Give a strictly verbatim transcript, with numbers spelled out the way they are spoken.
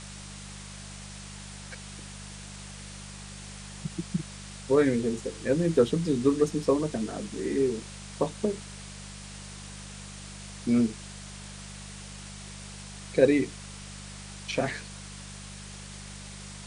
هو يمكن س- يا ابني انت شفت دور باسم سمرة كان قد ايه؟ تحفة. مم. كريم. مش عارف.